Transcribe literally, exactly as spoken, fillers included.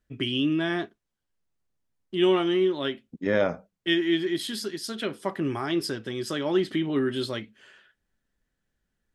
being that. You know what I mean? Like, yeah, it, it, it's just, it's such a fucking mindset thing. It's like all these people who are just like,